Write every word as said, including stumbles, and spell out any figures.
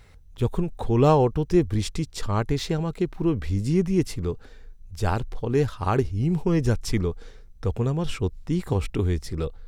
যখন খোলা অটোতে বৃষ্টির ছাঁট এসে আমাকে পুরো ভিজিয়ে দিয়েছিল, যার ফলে হাড় হিম হয়ে যাচ্ছিল, তখন আমার সত্যিই কষ্ট হয়েছিল।